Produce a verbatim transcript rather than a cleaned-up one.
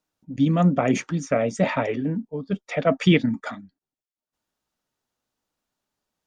wie man beispielsweise heilen oder therapieren kann.